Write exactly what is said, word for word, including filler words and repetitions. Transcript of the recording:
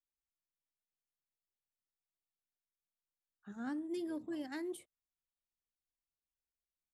啊，那个会安全。